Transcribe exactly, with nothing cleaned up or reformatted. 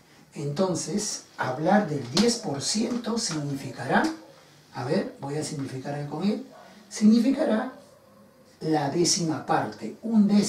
Entonces, hablar del diez por ciento significará, a ver, voy a simplificar con él, significará la décima parte, un décimo.